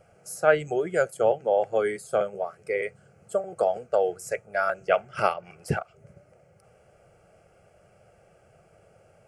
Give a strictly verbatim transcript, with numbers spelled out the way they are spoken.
細妹約左我去上環嘅中港道食晏飲下午茶